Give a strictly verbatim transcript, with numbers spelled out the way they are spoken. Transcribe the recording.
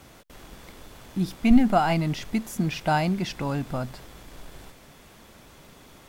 Ich bin über einen spitzen Stein gestolpert.